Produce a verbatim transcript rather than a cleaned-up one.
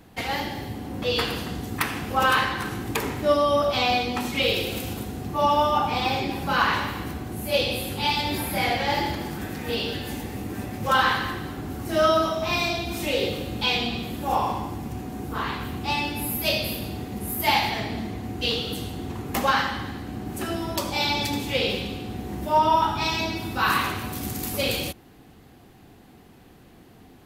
seven, eight. One, two, and three. Four and five. Six and seven, eight. One, two, and three, and four. Five and six, seven, eight. One, two, and three. Four and five. Six.